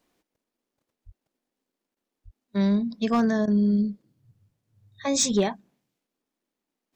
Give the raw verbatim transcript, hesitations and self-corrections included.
응, 이거는 한식이야?